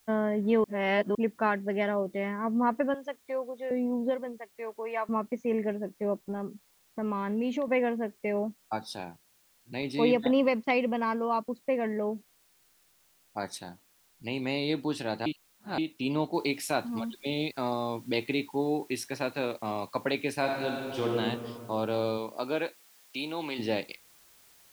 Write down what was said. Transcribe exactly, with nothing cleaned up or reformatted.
अ, ये होता है फ्लिपकार्ट वगैरह होते हैं, आप वहां पे बन सकते हो, कुछ यूजर बन सकते हो कोई, आप वहां पे सेल कर सकते हो अपना सामान, मीशो पे कर सकते हो, अच्छा। नहीं जी कोई मैं। अपनी वेबसाइट बना लो, आप उस पे कर लो। अच्छा। नहीं मैं ये पूछ रहा था कि हाँ, कि तीनों को एक साथ हाँ। मतलब में अ, बेकरी को इसके साथ अ, कपड़े के साथ जोड़ना है, और अ, अगर तीनों मिल जाए